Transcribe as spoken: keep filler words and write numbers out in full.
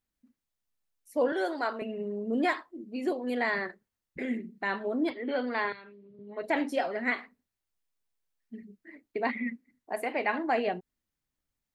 số lương mà mình muốn nhận. Ví dụ như là bà muốn nhận lương là một trăm triệu chẳng hạn thì bà, bà sẽ phải đóng bảo hiểm